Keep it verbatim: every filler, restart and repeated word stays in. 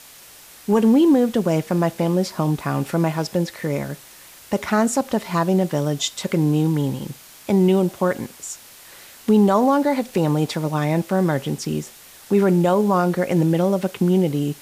When we moved away from my family's hometown for my husband's career, the concept of having a village took a new meaning and new importance. We no longer had family to rely on for emergencies. We were no longer in the middle of a community